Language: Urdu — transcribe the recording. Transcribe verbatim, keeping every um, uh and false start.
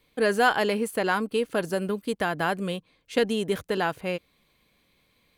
رضا علیہ السلام کے فرزندوں کی تعداد میں شدید اختلاف ہے۔